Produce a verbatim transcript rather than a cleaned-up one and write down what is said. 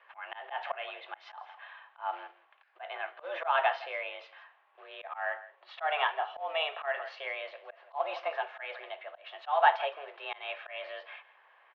And that, that's what I use myself. Um, but in our Blues Raga series, we are starting out the whole main part of the series with all these things on phrase manipulation. It's all about taking the D N A phrases,